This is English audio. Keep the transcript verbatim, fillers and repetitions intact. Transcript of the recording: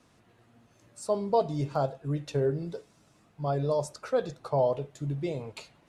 Somebody had returned my lost credit card to the bank.